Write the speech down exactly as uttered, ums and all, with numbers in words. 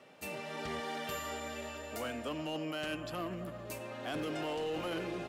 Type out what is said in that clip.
When the momentum and the moment